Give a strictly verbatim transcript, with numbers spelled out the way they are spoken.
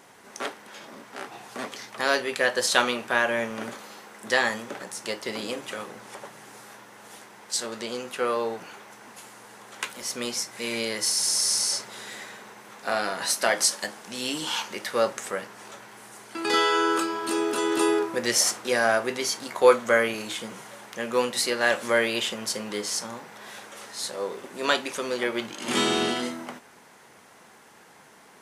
Now that we got the strumming pattern done, let's get to the intro. So the intro is is uh, starts at the the twelfth fret with this yeah with this E chord variation. You're going to see a lot of variations in this song, so you might be familiar with E.